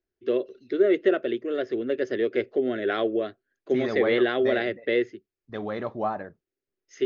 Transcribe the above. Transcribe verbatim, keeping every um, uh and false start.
¿Tú, tú te viste la película, la segunda que salió, que es como en el agua, Sí, cómo The se ve Weight el of, agua, las the, the, especies? the Weight of Water. Sí,